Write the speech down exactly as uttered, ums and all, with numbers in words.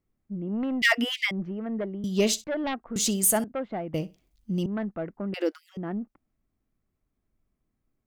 ನಿಮ್ಮಿಂದಾಗಿ ನನ್ ಜೀವನದಲ್ಲಿ ಎಷ್ಟೆಲ್ಲ ಖುಷಿ, ಸಂತೋಷ ಇದೆ. ನಿಮ್ಮನ್ ಪಡ್ಕೊಂಡಿರೋದು ನನ್